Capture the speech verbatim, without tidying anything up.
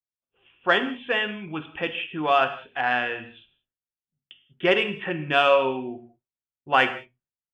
FriendSim was pitched to us as getting to know, like,